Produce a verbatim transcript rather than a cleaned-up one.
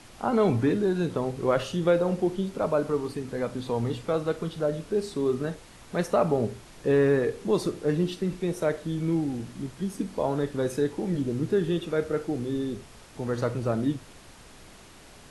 Ah, não, beleza então. Eu acho que vai dar um pouquinho de trabalho para você entregar pessoalmente por causa da quantidade de pessoas, né? Mas tá bom. É, moço, a gente tem que pensar aqui no, no principal, né? Que vai ser a comida. Muita gente vai para comer, conversar com os amigos.